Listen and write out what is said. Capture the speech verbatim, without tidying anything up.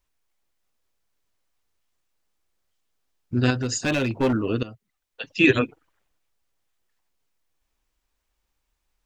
ده ده السالري كله ايه ده؟ ده كتير أوي.